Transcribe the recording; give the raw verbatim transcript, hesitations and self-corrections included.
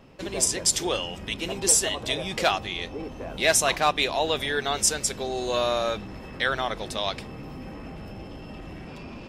seventy-six twelve, beginning descent. Do you copy? Yes, I copy all of your nonsensical, uh, aeronautical talk.